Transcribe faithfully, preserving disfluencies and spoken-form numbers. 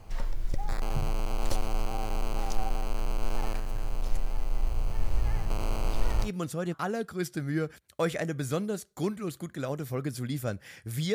Wir geben uns heute die allergrößte Mühe, euch eine besonders grundlos gut gelaunte Folge zu liefern. Wir